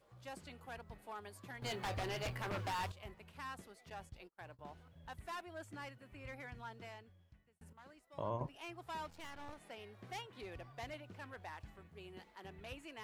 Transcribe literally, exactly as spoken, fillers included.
Just incredible performance turned in by Benedict Cumberbatch, and the cast was just incredible. A fabulous night at the theater here in London. This is Marlise Boland oh. from the Anglophile Channel saying thank you to Benedict Cumberbatch for being an amazing actor.